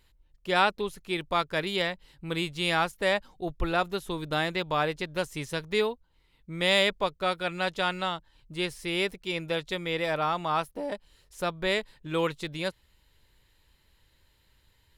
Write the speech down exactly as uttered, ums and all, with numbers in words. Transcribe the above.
क्या तुस कृपा करियै मरीजें आस्तै उपलब्ध सुविधाएं दे बारे च दस्सी सकदे ओ? में एह् पक्का करना चाह्न्नां जे सेह्‌त केंदर च मेरे अराम आस्तै सब्भै लोड़चदियां